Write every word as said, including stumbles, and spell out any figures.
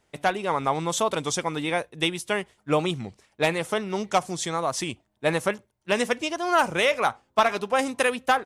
esta liga mandamos nosotros, entonces cuando llega David Stern, lo mismo. La N F L nunca ha funcionado así. La N F L, la N F L tiene que tener unas reglas para que tú puedas entrevistar